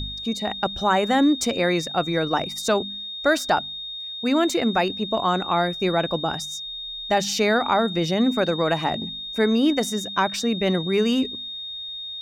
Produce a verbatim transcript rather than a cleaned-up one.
you to apply them to areas of your life. So first up, we want to invite people on our theoretical bus that share our vision for the road ahead. For me, this has actually been really